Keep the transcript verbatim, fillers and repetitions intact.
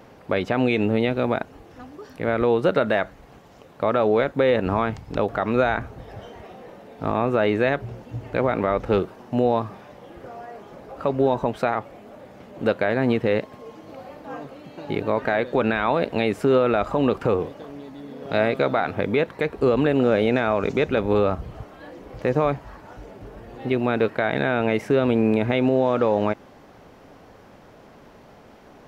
bảy trăm nghìn thôi nhé các bạn. Cái ba lô rất là đẹp. Có đầu u ét bê hẳn hoi, đầu cắm ra. Nó giày dép. Các bạn vào thử, mua. Không mua không sao. Được cái là như thế. Chỉ có cái quần áo ấy, ngày xưa là không được thử. Đấy, các bạn phải biết cách ướm lên người như nào để biết là vừa. Thế thôi. Nhưng mà được cái là ngày xưa mình hay mua đồ ngoài